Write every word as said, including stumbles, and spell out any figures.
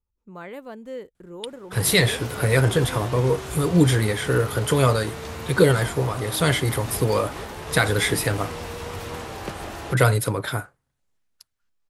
மழை வந்து ரோடு很现实，很也很正常。包括因为物质也是很重要的，对个人来说嘛，也算是一种自我价值的实现吧。不知道你怎么看？